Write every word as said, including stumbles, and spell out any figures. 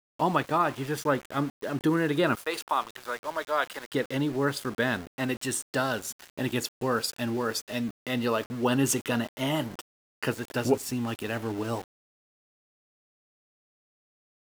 oh my God, you just like, I'm I'm doing it again. I'm facepalming because like, oh my God, can it get any worse for Ben? And it just does. And it gets worse and worse. And, and you're like, when is it going to end? Because it doesn't what? seem like it ever will.